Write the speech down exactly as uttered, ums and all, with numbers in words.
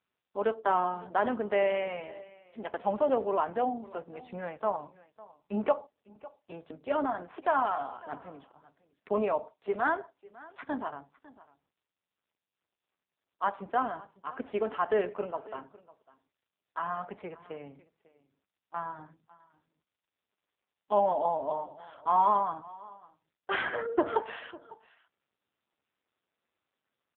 어렵다. 나는 근데 좀 약간 정서적으로 안정적인 게 중요해서 인격이 좀 뛰어난 후자 남편이 좋아. 돈이 없지만 착한 사람. 아 진짜? 아 그치 이건 다들 그런가 보다. 아 그치 그치. 아 어 어 어. 아